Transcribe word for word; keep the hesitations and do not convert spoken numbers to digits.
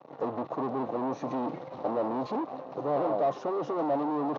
এই বৃক্ষরোপণ কর্মসূচি আমরা নিয়েছি এবং তার সঙ্গে সঙ্গে মাননীয়